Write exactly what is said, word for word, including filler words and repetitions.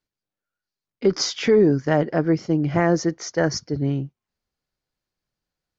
It's true that everything has its destiny.